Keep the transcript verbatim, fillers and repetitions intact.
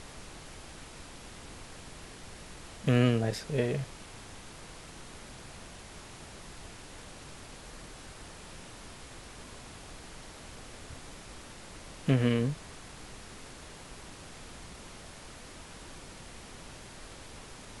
Mm, I see. Mm-hmm.